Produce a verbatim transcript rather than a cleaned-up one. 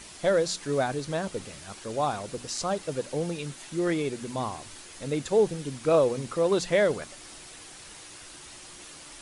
Harris drew out his map again after a while, but the sight of it only infuriated the mob, and they told him to go and curl his hair with it.